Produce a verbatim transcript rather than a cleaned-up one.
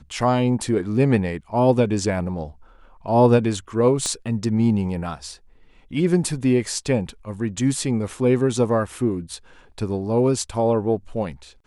trying to eliminate all that is animal, all that is gross and demeaning in us, even to the extent of reducing the flavors of our foods to the lowest tolerable point.